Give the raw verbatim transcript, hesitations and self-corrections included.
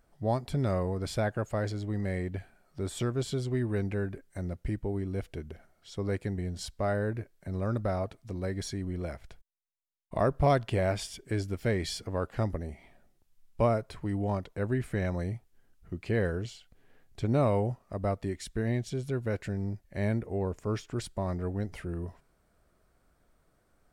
want to know the sacrifices we made, the services we rendered, and the people we lifted, so they can be inspired and learn about the legacy we left. Our podcast is the face of our company, but we want every family who cares to know about the experiences their veteran and or first responder went through